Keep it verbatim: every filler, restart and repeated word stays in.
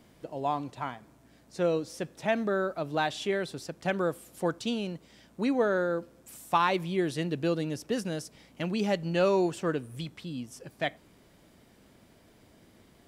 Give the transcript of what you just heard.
a long time. So September of last year, so September of fourteen, we were five years into building this business, and we had no sort of V Ps effect.